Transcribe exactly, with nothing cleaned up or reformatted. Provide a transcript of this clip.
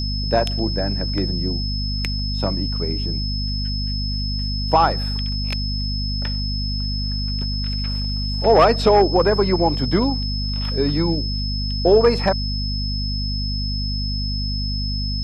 That would then have given you some equation five. All right, so whatever you want to do, uh, you always have